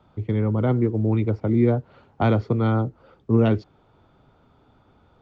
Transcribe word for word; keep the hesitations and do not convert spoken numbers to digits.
Ingeniero Marambio como única salida a la zona rural.